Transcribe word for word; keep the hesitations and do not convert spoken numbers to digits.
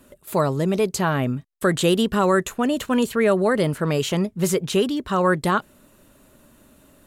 for a limited time. For J D Power twenty twenty-three award information, visit j d power dot com.